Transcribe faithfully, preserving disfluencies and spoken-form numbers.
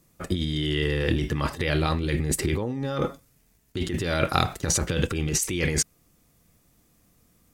i lite materiella anläggningstillgångar, vilket gör att kassaflödet på investerings